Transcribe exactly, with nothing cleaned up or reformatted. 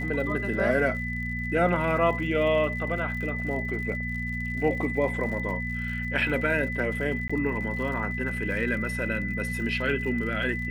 ملمت العرق. يا نهار ابيض. طب انا هحكي لك موقف بقى، موقف بقى في رمضان. احنا بقى انت فاهم كل رمضان عندنا في العيله مثلا، بس مش عيله ام بقى، عيله